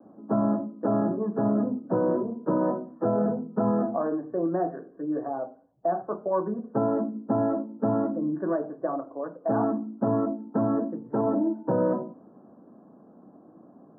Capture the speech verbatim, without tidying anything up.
are in the same measure. So you have F for four beats, and you can write this down, of course, F to G,